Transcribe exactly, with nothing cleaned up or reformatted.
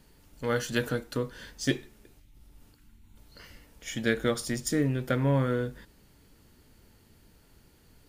Ouais, je suis d'accord avec toi. C'est, je suis d'accord. C'est, tu sais, notamment, euh,